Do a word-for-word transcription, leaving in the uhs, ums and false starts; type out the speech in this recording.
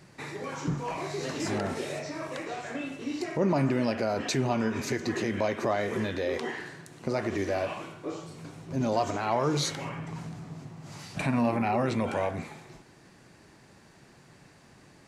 Yeah. Wouldn't mind doing like a two hundred fifty K bike ride in a day, because I could do that in eleven hours, ten, eleven hours, no problem.